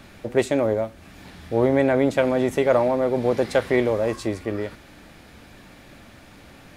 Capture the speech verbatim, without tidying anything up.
Operation होएगा, वो भी मैं नवीन शर्मा जी से कराऊंगा। मेरे को बहुत अच्छा फील हो रहा है इस चीज़ के लिए।